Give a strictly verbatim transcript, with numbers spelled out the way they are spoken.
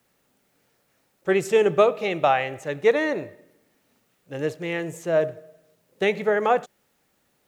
Pretty soon a boat came by and said, "Get in." Then this man said, "Thank you very much.